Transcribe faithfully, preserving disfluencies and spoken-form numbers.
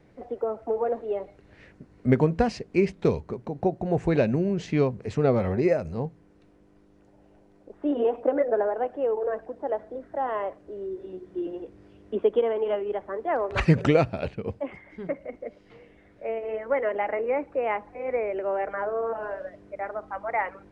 Chicos, muy buenos días. ¿Me contás esto? ¿Cómo fue el anuncio? Es una barbaridad, ¿no? Sí, es tremendo. La verdad que uno escucha la cifra y, y, y se quiere venir a vivir a Santiago. Claro. eh, bueno, la realidad es que ayer el gobernador Gerardo Zamora anunció